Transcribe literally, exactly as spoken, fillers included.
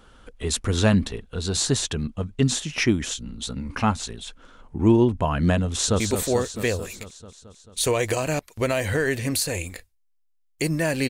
is presented as a system of institutions and classes ruled by men of such before veiling. So I got up when I heard him saying, Inna lillahi